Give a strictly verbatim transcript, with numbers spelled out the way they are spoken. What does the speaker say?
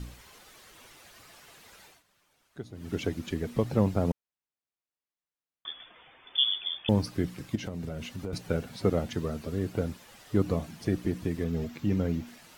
Köszönjük a segítséget Patreon támogatóknak. Conscript, Kis András, Dexter, Szörácsi Bálta Réten, Joda, cé pé té Genyó, Kínai,